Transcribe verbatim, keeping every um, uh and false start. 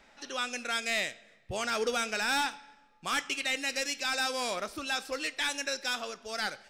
வாங்கன்றாங்க. போனா விடுவாங்களா? மாட்டிக்கிட்ட என்ன கதிக்கு ஆளாவும்? ரசூலுல்லாஹ் சொல்லிட்டாங்கன்றதுக்காக அவர் போறார்.